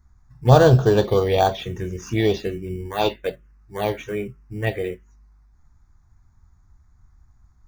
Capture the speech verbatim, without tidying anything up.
Modern critical reaction to the series has been mild but largely negative.